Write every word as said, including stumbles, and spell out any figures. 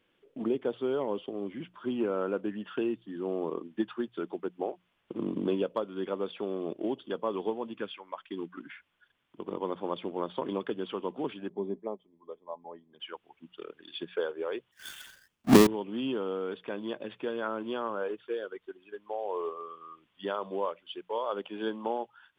où les casseurs sont juste pris à la baie vitrée qu'ils ont détruite complètement. Mais il n'y a pas de dégradation haute, il n'y a pas de revendication marquée non plus. Donc on n'a pas d'informations pour l'instant. Une enquête bien sûr est en cours. J'ai déposé plainte au niveau de la gendarmerie, bien sûr, pour toutes les faits avérés. Mais aujourd'hui, euh, est-ce qu'il y a un lien, est-ce qu'il y a un lien à effet avec les événements euh, d'il y a un mois, je ne sais pas, avec les événements